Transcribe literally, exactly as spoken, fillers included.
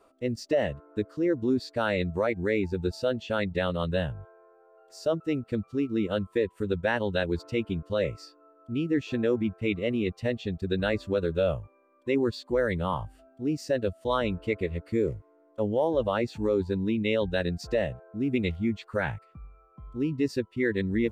Instead, the clear blue sky and bright rays of the sun shined down on them. Something completely unfit for the battle that was taking place. Neither shinobi paid any attention to the nice weather though. They were squaring off. Lee sent a flying kick at Haku. A wall of ice rose and Lee nailed that instead, leaving a huge crack. Lee disappeared and reappeared